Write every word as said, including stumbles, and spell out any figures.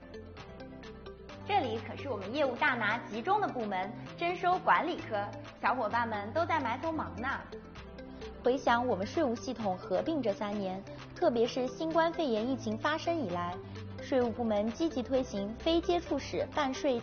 这里可是我们业务大拿集中的部门——征收管理科，小伙伴们都在埋头忙呢。回想我们税务系统合并这三年，特别是新冠肺炎疫情发生以来，税务部门积极推行非接触史办税